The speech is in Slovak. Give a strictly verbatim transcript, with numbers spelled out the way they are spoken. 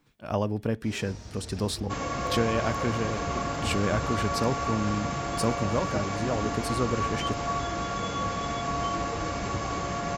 alebo prepíše proste doslov. Čo je akože, čo je akože celkom, celkom veľká vízia, lebo keď si zoberieš ešte